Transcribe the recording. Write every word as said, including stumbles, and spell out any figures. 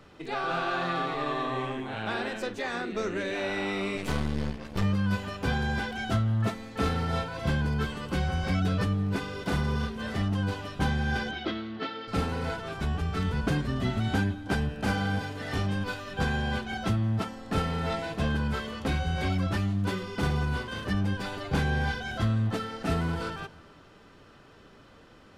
Dying, and it's a jamboree.